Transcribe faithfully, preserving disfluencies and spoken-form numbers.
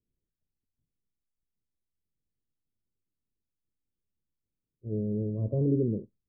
وهتعمل ايه بالليل؟